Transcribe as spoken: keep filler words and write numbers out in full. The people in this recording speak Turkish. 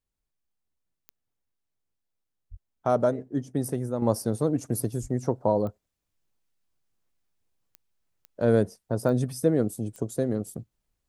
Ha ben üç bin sekizden bahsediyorum sana. üç bin sekiz yüz çünkü çok pahalı. Evet. Ha, sen Jeep istemiyor musun? Jeep çok sevmiyor musun?